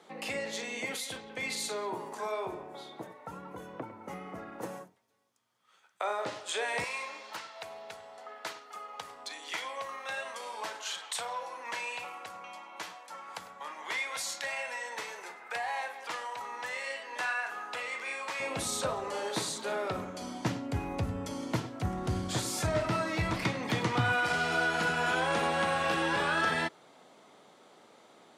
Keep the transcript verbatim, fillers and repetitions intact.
Kids, you used to be so close. Uh, Jane, do you remember what you told me when we were standing in the bathroom midnight? Baby, we were so messed up. She said, well, you can be mine.